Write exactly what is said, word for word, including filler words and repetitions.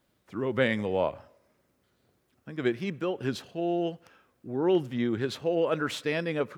through obeying the law. Think of it. He built his whole worldview, his whole understanding of